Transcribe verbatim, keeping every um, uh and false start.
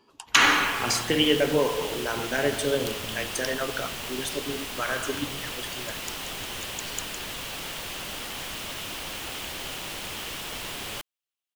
Haztegietako landaretxoen gaitzaren aurka ureztatu baratzetik egozkin da.